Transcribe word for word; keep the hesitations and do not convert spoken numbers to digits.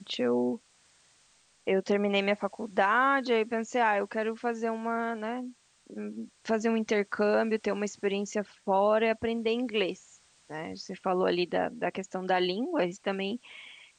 eu, eu terminei minha faculdade, aí pensei, ah, eu quero fazer uma, né, hum, fazer um intercâmbio, ter uma experiência fora e aprender inglês, né? Você falou ali da, da questão da língua, isso também